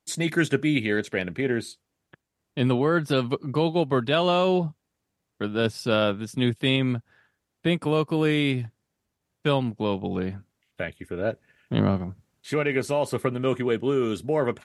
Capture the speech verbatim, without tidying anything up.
sneakers to be here. It's Brandon Peters. In the words of Gogol Bordello, for this uh, this new theme, think locally, film globally. Thank you for that. You're welcome. Joining us also from the Milky Way Blues, more of a